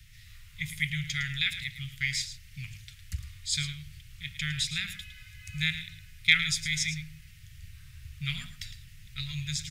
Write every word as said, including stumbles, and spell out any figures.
If we do turn left, it will face north. So it turns left, then Carol is facing north along this